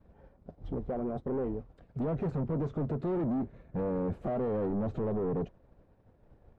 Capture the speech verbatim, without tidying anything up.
ci mettiamo il nostro meglio. Vi ho chiesto un po' di ascoltatori di eh, fare il nostro lavoro.